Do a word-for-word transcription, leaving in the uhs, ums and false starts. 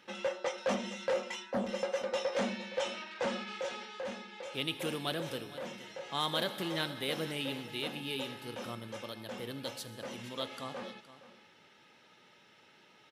എനിക്കൊരു മരം തരൂ, ആ മരത്തിൽ ഞാൻ ദേവനെയും ദേവിയെയും തീർക്കാമെന്ന് പറഞ്ഞ പെരുന്തച്ഛന്റെ പിന്മുറക്കാർ